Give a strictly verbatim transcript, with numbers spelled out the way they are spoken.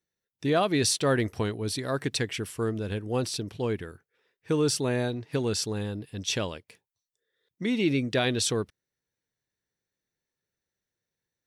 The obvious starting point was the architecture firm that had once employed her, Hillisland, Hillisland, and Chellick. Meat-eating dinosaur